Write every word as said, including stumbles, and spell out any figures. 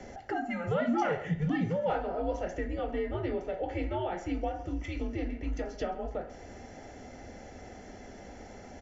Because you know, you know, like, you know, you know what? I was like standing out there. You know, they was like, okay, now I say one, two, three, don't say anything, just jump. I was like.